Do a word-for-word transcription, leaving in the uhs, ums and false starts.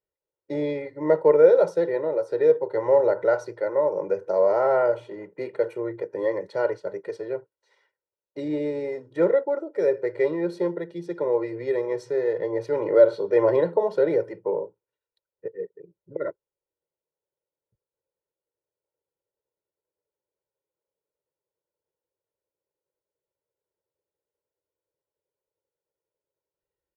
Y me acordé de la serie, ¿no? La serie de Pokémon, la clásica, ¿no? Donde estaba Ash y Pikachu y que tenían el Charizard y qué sé yo. Y yo recuerdo que de pequeño yo siempre quise como vivir en ese, en ese universo. ¿Te imaginas cómo sería? Tipo, eh, bueno,